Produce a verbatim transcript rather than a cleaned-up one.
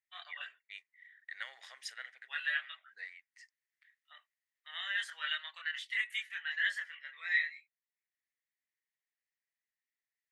أوي. انما ابو خمسه ده انا فاكر ولا لما بعيد. اه اه يا اسطى، ولما كنا نشترك فيه في المدرسه في الغدوايه دي.